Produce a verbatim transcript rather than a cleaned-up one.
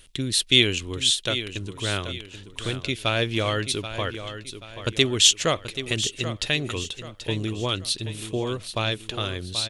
Two spears were stuck in the ground, twenty-five yards apart, but they were struck and entangled only once in four or five times